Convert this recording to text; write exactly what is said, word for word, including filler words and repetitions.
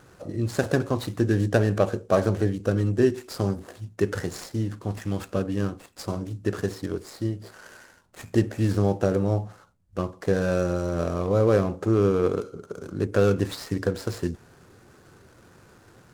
Une certaine quantité de vitamines, par, par exemple les vitamines D, tu te sens vite dépressive quand tu manges pas bien, tu te sens vite dépressive aussi, tu t'épuises mentalement. Donc euh, ouais ouais, un peu euh, les périodes difficiles comme ça, c'est